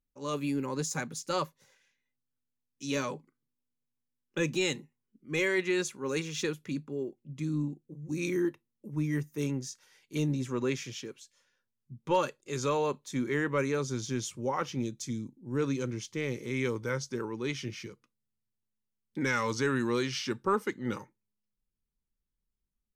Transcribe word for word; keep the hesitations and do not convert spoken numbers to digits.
I love you and all this type of stuff. Yo, again, marriages, relationships, people do weird, weird things in these relationships. But it's all up to everybody else that's just watching it to really understand, hey, yo, that's their relationship. Now, is every relationship perfect? No.